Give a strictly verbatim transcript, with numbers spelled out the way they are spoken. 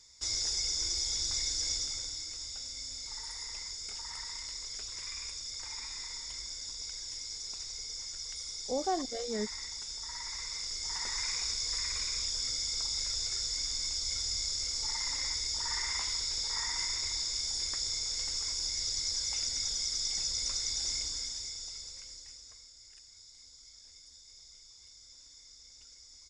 我感觉也